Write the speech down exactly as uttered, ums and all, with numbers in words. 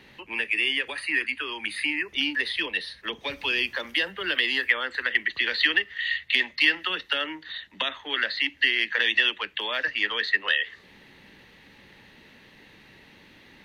una querella cuasi delito de homicidio y lesiones, lo cual puede ir cambiando en la medida que avancen las investigaciones, que entiendo están bajo la C I P de Carabineros de Puerto Varas y el O S nueve.